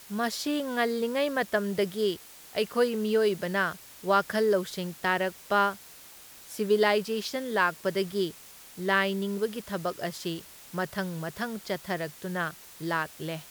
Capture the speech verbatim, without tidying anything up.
ꯃꯁꯤ ꯉꯜꯂꯤꯉꯩ ꯃꯇꯝꯗꯒꯤ ꯑꯩꯈꯣꯏ ꯃꯤꯑꯣꯏꯕꯅ ꯋꯥꯈꯜ ꯂꯧꯁꯤꯡ ꯇꯥꯔꯛꯄ, ꯁꯤꯕꯤꯂꯥꯏꯖꯦꯁꯟ ꯂꯥꯛꯄꯗꯒꯤ ꯂꯥꯏ ꯅꯤꯡꯕꯒꯤ ꯊꯕꯛ ꯑꯁꯤ ꯃꯊꯪ ꯃꯊꯪ ꯆꯠꯊꯔꯛꯇꯨꯅ ꯂꯥꯛꯂꯦ꯫